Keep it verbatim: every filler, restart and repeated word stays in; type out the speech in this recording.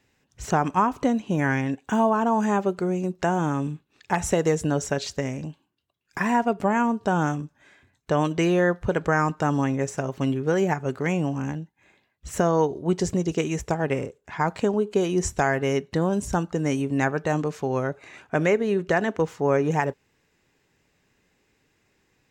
So I'm often hearing, oh, I don't have a green thumb. I say there's no such thing. I have a brown thumb. Don't dare put a brown thumb on yourself when you really have a green one. So we just need to get you started. How can we get you started doing something that you've never done before? Or maybe you've done it before. You had a